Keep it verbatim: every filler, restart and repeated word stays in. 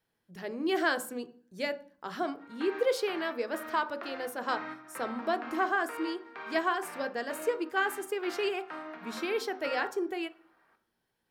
धन्यः अस्मि यत् अहम् ईदृशेन व्यवस्थापकेन सह सम्बद्धः अस्मि यः स्वदलस्य विकासस्य विषये विशेषतया चिन्तयति।